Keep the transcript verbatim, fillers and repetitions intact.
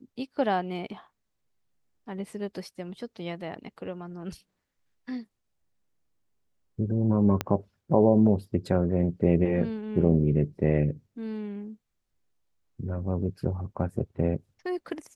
いくらね、あれするとしてもちょっと嫌だよね、車の。車、まあ、カッパはもう捨てちゃう前提うで袋んに入れて、うん。うん。長靴履かせて、そういうくる